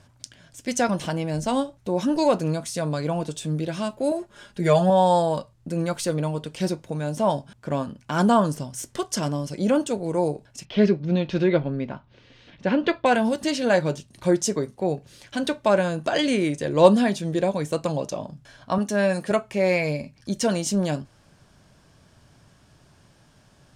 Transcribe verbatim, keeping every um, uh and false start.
스피치 학원 다니면서 또 한국어 능력 시험 막 이런 것도 준비를 하고 또 영어 능력 시험 이런 것도 계속 보면서 그런 아나운서, 스포츠 아나운서 이런 쪽으로 이제 계속 문을 두들겨 봅니다. 이제 한쪽 발은 호텔 신라에 걸치고 있고 한쪽 발은 빨리 이제 런할 준비를 하고 있었던 거죠. 아무튼 그렇게 이천이십 년